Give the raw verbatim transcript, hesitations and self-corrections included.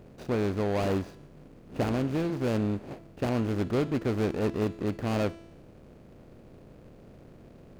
So there's always challenges, and challenges are good because it, it, it, it kind of